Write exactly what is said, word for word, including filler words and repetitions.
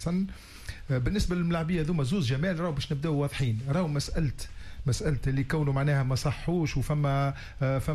بالنسبه للملاعبيه هذوما زوز جمال راهو باش نبداو واضحين راهو مساله مساله اللي كونه معناها ما صحوش وفما فما